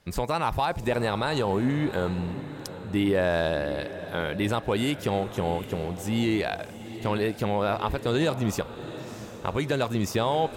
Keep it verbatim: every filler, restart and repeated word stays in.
Ils sont en affaires, puis dernièrement, ils ont eu euh, des, euh, euh, des employés qui ont, qui ont, qui ont dit, euh, qui ont, qui ont, en fait, qui ont donné leur démission. Employés qui donnent leur démission,